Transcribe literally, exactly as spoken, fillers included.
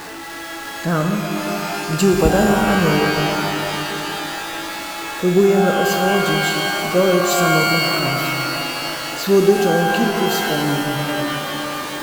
Tam, gdzie upadają anioły, próbujemy osłodzić gorycz samotnych kaw słodyczą kilku wspomnień.